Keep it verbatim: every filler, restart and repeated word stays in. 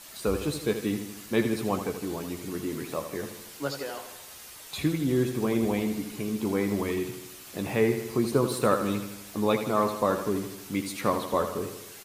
So it's just fifty. Maybe this one fifty-one, you can redeem yourself here. Let's go. Two years Dwayne Wayne became Dwayne Wade. And hey, please don't start me. I'm like Gnarls Barkley meets Charles Barkley.